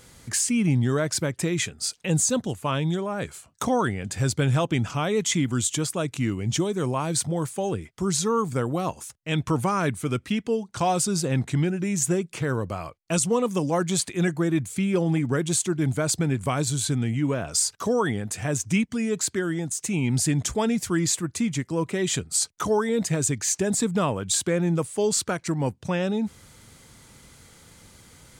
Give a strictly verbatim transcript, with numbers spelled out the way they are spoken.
exceeding your expectations, and simplifying your life. Corient has been helping high achievers just like you enjoy their lives more fully, preserve their wealth, and provide for the people, causes, and communities they care about. As one of the largest integrated fee-only registered investment advisors in the U S, Corient has deeply experienced teams in twenty-three strategic locations. Corient has extensive knowledge spanning the full spectrum of planning,